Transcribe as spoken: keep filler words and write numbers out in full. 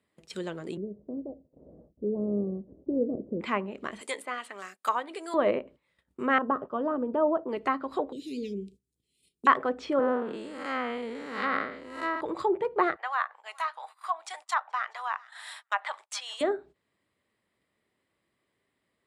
Trừ là nó ý là không vậy. Là khi mà bạn trưởng thành ấy, bạn sẽ nhận ra rằng là có những cái người ấy, mà bạn có làm đến đâu ấy, người ta cũng không có hài lòng. Bạn có chiều cũng không thích bạn đâu ạ, người ta cũng không trân trọng bạn đâu ạ. Mà thậm chí á